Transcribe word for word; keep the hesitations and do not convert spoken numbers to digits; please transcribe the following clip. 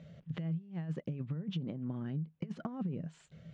That he has a virgin in mind is obvious.